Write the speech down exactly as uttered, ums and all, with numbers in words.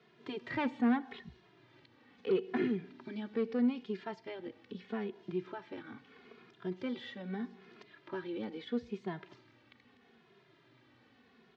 C'était très simple et on est un peu étonné qu'il fasse faire, de, il faille des fois faire un, un tel chemin pour arriver à des choses si simples.